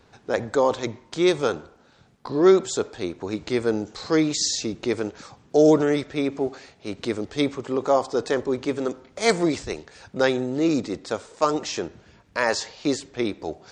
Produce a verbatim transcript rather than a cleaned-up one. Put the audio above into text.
that God had given groups of people. He'd given priests, he'd given ordinary people, he'd given people to look after the temple, he'd given them everything they needed to function as his people,